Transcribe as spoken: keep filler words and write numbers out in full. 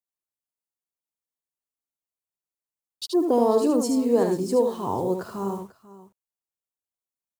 是的，这种情绪远离就好，我靠。